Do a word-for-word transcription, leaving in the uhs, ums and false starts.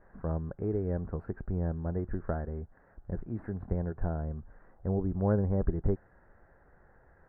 from eight A M till six P M Monday through Friday. That's Eastern Standard Time, and we'll be more than happy to take